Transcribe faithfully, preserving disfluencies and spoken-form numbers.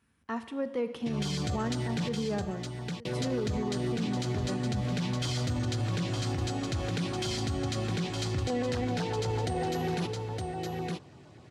Afterward there came, one after the other, two who were famous for their